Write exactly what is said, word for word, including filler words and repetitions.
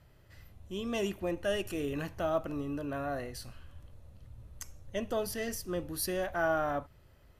y me di cuenta de que no estaba aprendiendo nada de eso. Entonces me puse a